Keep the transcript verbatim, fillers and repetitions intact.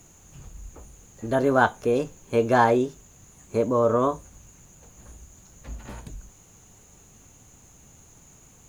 dari wake hegai heboro